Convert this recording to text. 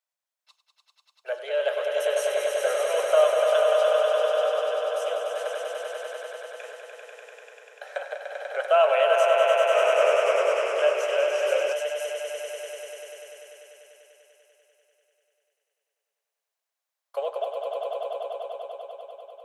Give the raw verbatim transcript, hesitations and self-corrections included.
La Liga de la Justicia sí, pero no me gustaba mucho. Pero estaba buena, sí. Claro, sí, sí, sí, sí. ¿Cómo, cómo, cómo, cómo, cómo, cómo?